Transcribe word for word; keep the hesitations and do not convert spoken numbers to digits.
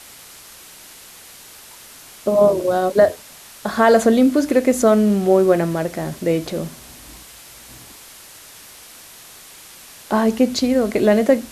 Oh, wow. La- Ajá, las Olympus creo que son muy buena marca, de hecho. Ay, qué chido. Que la neta,